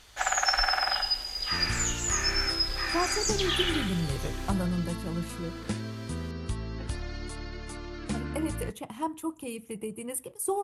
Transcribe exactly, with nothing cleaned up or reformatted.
Felsefe ve din bilimleri alanında çalışıyor. Evet, hem çok keyifli dediğiniz gibi zor